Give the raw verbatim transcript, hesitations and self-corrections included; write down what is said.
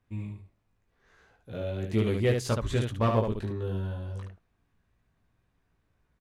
αιτιολογία της απουσίας του Μπάμπα από την